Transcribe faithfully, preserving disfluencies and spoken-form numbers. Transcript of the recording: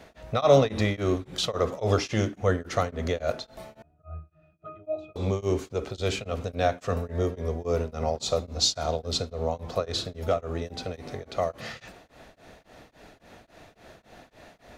not only do you sort of overshoot where you're trying to get, but you also move the position of the neck from removing the wood, and then all of a sudden the saddle is in the wrong place and you've got to re-intonate the guitar.